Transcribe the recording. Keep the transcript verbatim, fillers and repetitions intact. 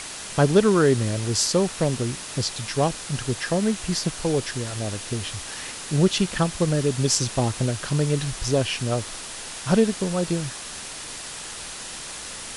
My literary man was so friendly as to drop into a charming piece of poetry on that occasion, in which he complimented Missus Bakken on coming into possession of... How did it go, my dear?